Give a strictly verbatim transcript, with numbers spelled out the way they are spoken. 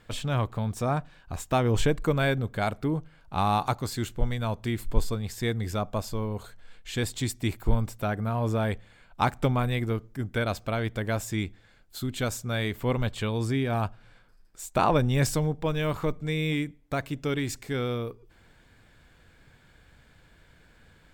ročného konca a stavil všetko na jednu kartu a ako si už spomínal ty v posledných siedmich zápasoch šesť čistých kvont, tak naozaj ak to má niekto teraz spraviť, tak asi v súčasnej forme Chelsea a stále nie som úplne ochotný takýto risk